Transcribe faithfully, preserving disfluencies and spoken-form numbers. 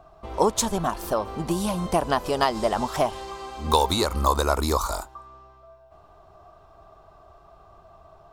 ocho de marzo, Día Internacional de la Mujer. Gobierno de La Rioja.